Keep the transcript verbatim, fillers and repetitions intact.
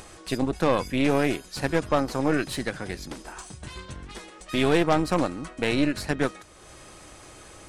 지금부터 비오에이 새벽 방송을 시작하겠습니다. 비오에이 방송은 매일 새벽